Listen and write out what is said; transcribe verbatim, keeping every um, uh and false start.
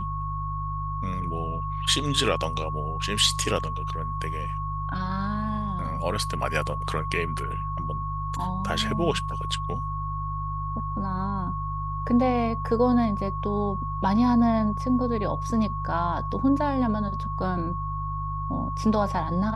음, 뭐, 심즈라던가, 뭐, 심시티라던가 그런 되게, 음, 아, 어렸을 때 많이 하던 그런 게임들 한번 다시 해보고 어, 싶어가지고. 그렇구나. 근데 그거는 이제 또 많이 하는 친구들이 없으니까 또 혼자 하려면은 조금 어, 진도가 잘 안